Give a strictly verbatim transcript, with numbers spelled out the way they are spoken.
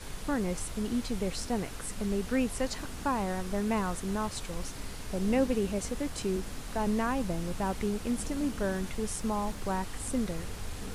furnace in each of their stomachs, and they breathe such hot fire out of their mouths and nostrils that nobody has hitherto gone nigh them without being instantly burned to a small black cinder.